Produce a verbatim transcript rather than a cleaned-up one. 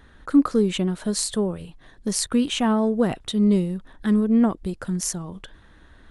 Conclusion of her story. The screech owl wept anew and would not be consoled.